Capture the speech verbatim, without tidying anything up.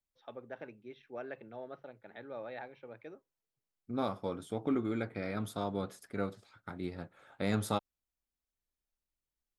اصحابك دخل الجيش وقال لك ان هو مثلا كان حلو او اي حاجه شبه كده؟ لا خالص، هو كله بيقول لك هي ايام صعبه وتفتكرها وتضحك عليها. ايام صعبه.